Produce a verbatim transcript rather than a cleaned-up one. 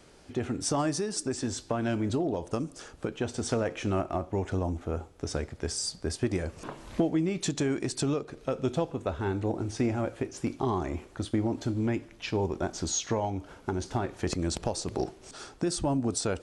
Different sizes. This is by no means all of them, but just a selection I, I brought along for the sake of this, this video. What we need to do is to look at the top of the handle and see how it fits the eye, because we want to make sure that that's as strong and as tight fitting as possible. This one would certainly